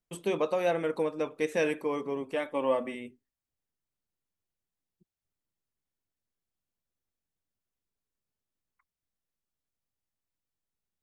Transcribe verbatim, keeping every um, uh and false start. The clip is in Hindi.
कुछ तो बताओ यार मेरे को, मतलब कैसे रिकवर करूँ, क्या करूँ अभी।